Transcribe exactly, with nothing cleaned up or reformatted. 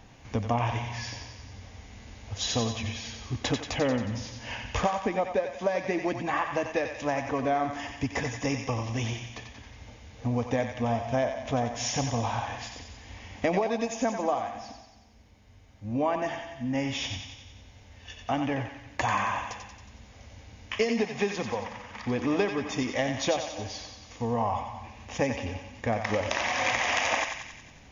the bodies of soldiers who took turns propping up that flag. They would not let that flag go down because they believed in what that black flag symbolized. And what did it symbolize? One nation under God, indivisible, with liberty and justice for all. Thank you. God bless.